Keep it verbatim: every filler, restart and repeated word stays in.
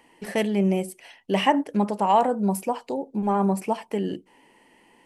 الخير للناس لحد ما تتعارض مصلحته مع مصلحة